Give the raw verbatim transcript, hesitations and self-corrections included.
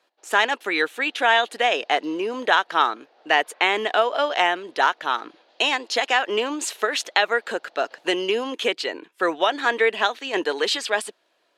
Sign up for your free trial today at Noom dot com. That's N O O M dot com. And check out Noom's first ever cookbook, The Noom Kitchen, for one hundred healthy and delicious recipes.